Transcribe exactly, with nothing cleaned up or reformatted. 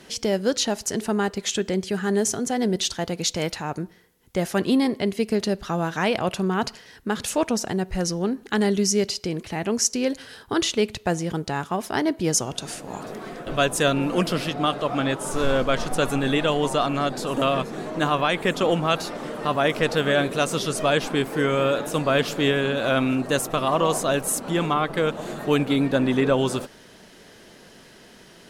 der Wirtschaftsinformatikstudent Johannes und seine Mitstreiter gestellt haben. Der von ihnen entwickelte Brauereiautomat macht Fotos einer Person, analysiert den Kleidungsstil und schlägt basierend darauf eine Biersorte vor. Weil es ja einen Unterschied macht, ob man jetzt äh, beispielsweise eine Lederhose anhat oder eine Hawaii-Kette umhat. Hawaii-Kette wäre ein klassisches Beispiel für zum Beispiel ähm, Desperados als Biermarke, wohingegen dann die Lederhose